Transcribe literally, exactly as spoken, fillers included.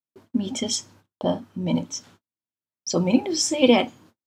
meters per minute. So meaning to say that